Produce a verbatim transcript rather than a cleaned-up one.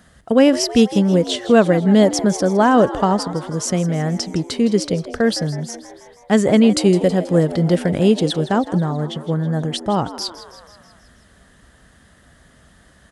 A way of speaking which whoever admits must allow it possible for the same man to be two distinct persons, as any two that have lived in different ages without the knowledge of one another's thoughts.